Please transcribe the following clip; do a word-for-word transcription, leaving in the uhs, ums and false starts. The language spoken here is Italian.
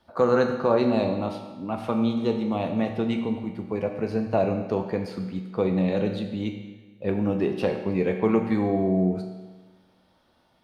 Colored Coin è una, una famiglia di metodi con cui tu puoi rappresentare un token su Bitcoin, e R G B è uno dei, cioè, vuol dire, quello più